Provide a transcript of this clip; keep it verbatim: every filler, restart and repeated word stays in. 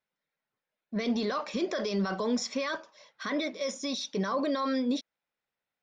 Wenn die Lok hinter den Waggons fährt, handelt es sich genau genommen nicht